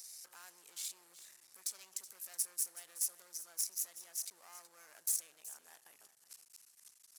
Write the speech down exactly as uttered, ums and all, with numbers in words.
on the issue pertaining to Professor Zeleta, so those of us who said yes to all were abstaining on that item.